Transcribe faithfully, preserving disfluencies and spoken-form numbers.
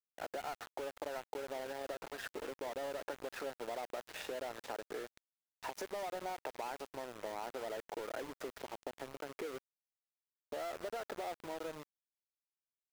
كل اتفرج على الكورة بقى، انا بدأت اخش في اوروبا، بدأت اكبر شوية فبلعب بقى في الشارع مش عارف ايه. حسيت بقى بعدين طب عايز اتمرن بقى، عايز ابقى لعيب كورة. اي طفل حرفيا حلمه كان كده، فبدأت بقى اتمرن